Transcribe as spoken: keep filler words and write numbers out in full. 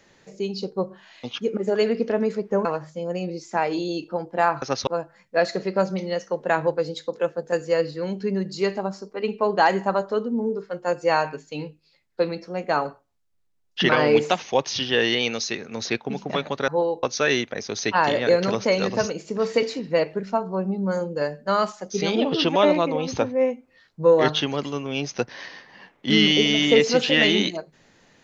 assim, tipo, Gente, e- mas eu lembro que pra mim foi tão legal, assim, eu lembro de sair, comprar essa só. roupa, eu acho que eu fui com as meninas comprar roupa, a gente comprou fantasia junto, e no dia eu tava super empolgada e tava todo mundo fantasiado, assim, foi muito legal, Tiramos muita mas, foto esse dia aí, hein? Não sei, não sei como que eu vou encontrar essas roupa, fotos aí, mas eu sei que tem cara, eu não aquelas, tenho elas. também, se você tiver, por favor, me manda, nossa, queria Sim, eu muito te mando ver, lá no queria muito Insta. ver, Eu te boa, mando lá no Insta. hum, eu não E sei se esse você dia aí, lembra,